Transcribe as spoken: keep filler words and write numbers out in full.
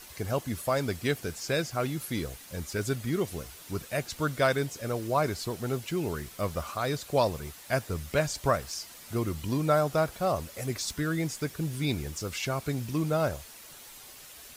can help you find the gift that says how you feel and says it beautifully, with expert guidance and a wide assortment of jewelry of the highest quality at the best price. Go to Blue Nile dot com and experience the convenience of shopping Blue Nile.